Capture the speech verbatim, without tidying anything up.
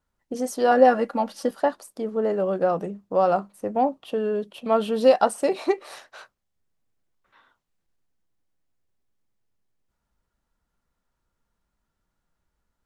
J'y suis allée avec mon petit frère parce qu'il voulait le regarder. Voilà, c'est bon, tu, tu m'as jugé assez.